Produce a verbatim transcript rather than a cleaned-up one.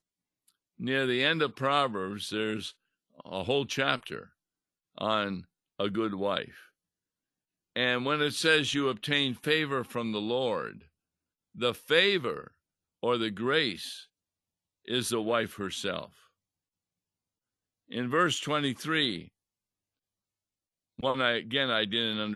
near the end of Proverbs, there's a whole chapter on a good wife. And when it says you obtain favor from the Lord, the favor or the grace is the wife herself. In verse twenty-three, one I, again I didn't